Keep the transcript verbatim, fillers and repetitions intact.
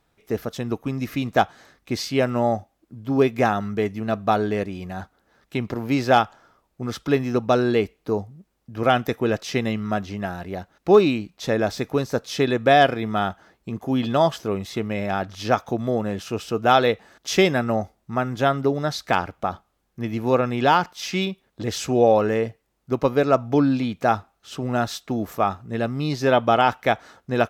facendo quindi finta che siano due gambe di una ballerina che improvvisa uno splendido balletto durante quella cena immaginaria. Poi c'è la sequenza celeberrima in cui il nostro, insieme a Giacomone e il suo sodale, cenano mangiando una scarpa, ne divorano i lacci, le suole, dopo averla bollita su una stufa nella misera baracca nella